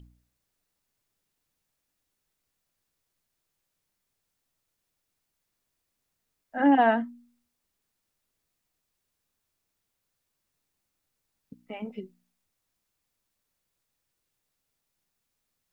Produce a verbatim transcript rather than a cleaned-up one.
Ah, entendi.